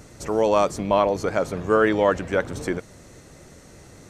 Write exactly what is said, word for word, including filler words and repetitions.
to roll out some models that have some very large objectives to them.